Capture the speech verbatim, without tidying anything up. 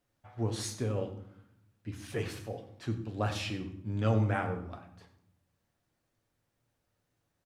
will still be faithful to bless you no matter what.